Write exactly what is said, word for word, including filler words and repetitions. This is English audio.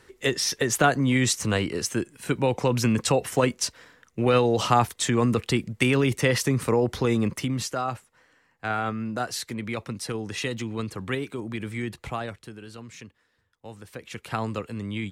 It's it's that news tonight. It's that football clubs in the top flight will have to undertake daily testing for all playing and team staff. Um, that's going to be up until the scheduled winter break. It will be reviewed prior to the resumption of the fixture calendar in the new